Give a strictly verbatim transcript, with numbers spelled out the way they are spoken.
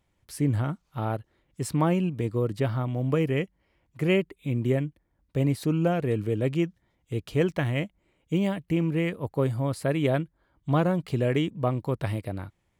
ᱥᱤᱱᱦᱟ ᱟᱨ ᱤᱥᱢᱟᱭᱤᱞ ᱵᱮᱜᱚᱨ, ᱡᱟᱦᱟᱸ ᱢᱩᱢᱵᱟᱭ ᱨᱮ ᱜᱨᱮᱴ ᱤᱱᱰᱤᱭᱟᱱ ᱯᱮᱱᱤᱥᱩᱞᱟ ᱨᱮᱞᱣᱮ ᱞᱟᱹᱜᱤᱫ ᱮ ᱠᱷᱮᱞ ᱛᱟᱦᱮᱸ, ᱤᱧᱟᱜ ᱴᱤᱢ ᱨᱮ ᱚᱠᱚᱭ ᱦᱚᱸ ᱥᱟᱹᱨᱤᱭᱟᱱ ᱢᱟᱨᱟᱝ ᱠᱷᱤᱞᱟᱲᱤ ᱵᱟᱝ ᱠᱚ ᱛᱟᱦᱮᱸ ᱠᱟᱱᱟ ᱾